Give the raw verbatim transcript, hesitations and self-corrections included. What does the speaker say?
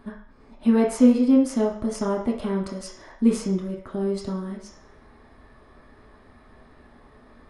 who had seated himself beside the Countess, listened with closed eyes.